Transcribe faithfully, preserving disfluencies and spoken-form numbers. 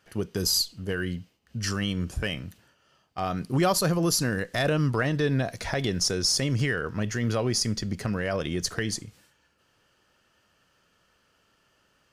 with this very dream thing. Um, we also have a listener, Adam Brandon Kagan says, same here. My dreams always seem to become reality. It's crazy.